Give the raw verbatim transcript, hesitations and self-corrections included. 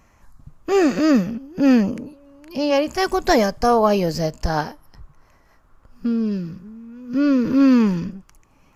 うんうん、うん。やりたいことはやった方がいいよ、絶対。うん。うんうん。